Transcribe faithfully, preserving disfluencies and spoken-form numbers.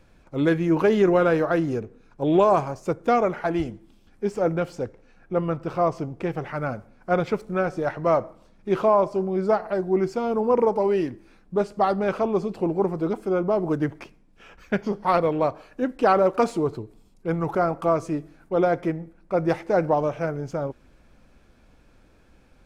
الذي يغير ولا يعير، الله الستار الحليم. اسأل نفسك لما انت خاصم كيف الحنان. انا شفت ناس يا احباب يخاصم ويزعق ولسانه مرة طويل، بس بعد ما يخلص يدخل غرفته يقفل الباب ويقعد يبكي سبحان الله، يبكي على قسوته انه كان قاسي، ولكن قد يحتاج بعض الاحيان الانسان